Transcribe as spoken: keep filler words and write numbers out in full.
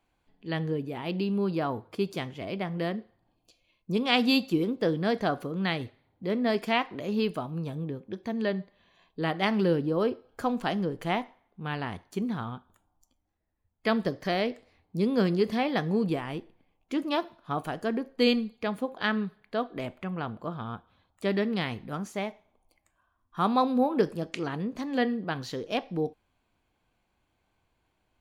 là người dạy đi mua dầu khi chàng rể đang đến. Những ai di chuyển từ nơi thờ phượng này đến nơi khác để hy vọng nhận được Đức Thánh Linh là đang lừa dối không phải người khác mà là chính họ. Trong thực tế, những người như thế là ngu dại. Trước nhất, họ phải có đức tin trong phúc âm tốt đẹp trong lòng của họ cho đến ngày đoán xét. Họ mong muốn được nhận lãnh Thánh Linh bằng sự ép buộc.